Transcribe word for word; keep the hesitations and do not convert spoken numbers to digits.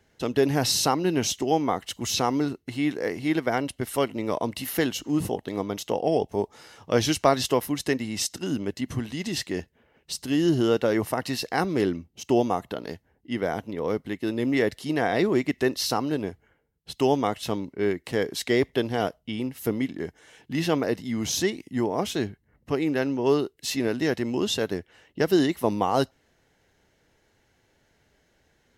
som den her samlende stormagt skulle samle hele, hele verdens befolkninger om de fælles udfordringer, man står over på. Og jeg synes bare, det står fuldstændig i strid med de politiske stridigheder, der jo faktisk er mellem stormagterne i verden i øjeblikket. Nemlig, at Kina er jo ikke den samlende stormagt, som øh, kan skabe den her ene familie. Ligesom at I O C jo også på en eller anden måde signalerer det modsatte. Jeg ved ikke, hvor meget